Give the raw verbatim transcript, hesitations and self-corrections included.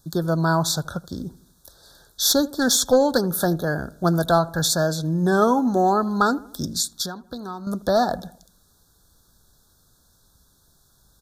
Give the mouse a cookie. Shake your scolding finger when the doctor says, no more monkeys jumping on the bed.